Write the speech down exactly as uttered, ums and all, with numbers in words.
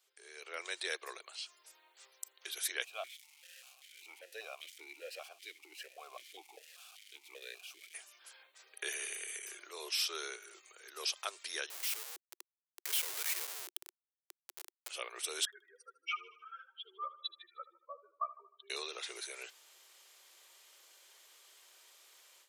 eh, realmente hay problemas. Es decir, hay y además pedirle a esa gente que se mueva un poco dentro de su área. Eh, los eh, los anti-Ayuso, que son legión, saben ustedes que Ayuso seguramente tiene la culpa del mal conteo de las elecciones